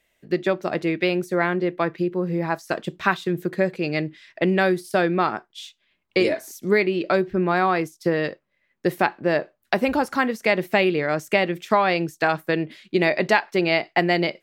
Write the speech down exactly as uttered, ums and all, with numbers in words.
the job that I do, being surrounded by people who have such a passion for cooking and, and know so much, it's yeah. really opened my eyes to the fact that I think I was kind of scared of failure. I was scared of trying stuff and, you know, adapting it and then it